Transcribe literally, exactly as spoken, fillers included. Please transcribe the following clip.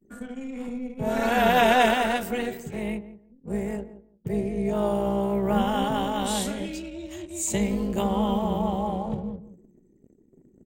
Everything will be alright. Sing on.